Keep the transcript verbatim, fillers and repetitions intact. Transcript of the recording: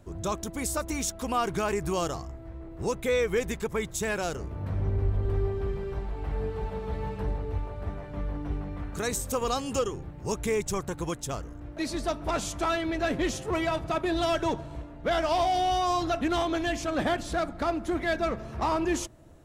Doctor P Satish Kumar గారి ద్వారా ఒకే వేదికపై చేరారు. క్రైస్తవులందరూ ఒకే చోటకు వచ్చారు. This is the first time in the history of Tamil Nadu where all the denominational heads have come together on this